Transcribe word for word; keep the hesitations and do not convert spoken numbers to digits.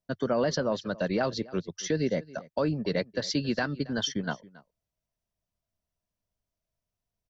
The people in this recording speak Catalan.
naturalesa dels materials i producció directa o indirecta sigui d'àmbit nacional.